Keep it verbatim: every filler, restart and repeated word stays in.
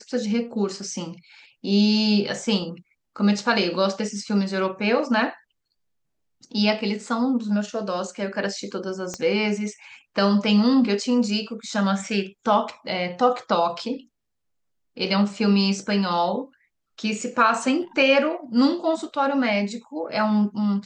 de recurso, assim. E, assim, como eu te falei, eu gosto desses filmes europeus, né? E aqueles são um dos meus xodós, que aí eu quero assistir todas as vezes. Então, tem um que eu te indico que chama-se Tok, é, Tok Tok. Ele é um filme espanhol que se passa inteiro num consultório médico. É um, um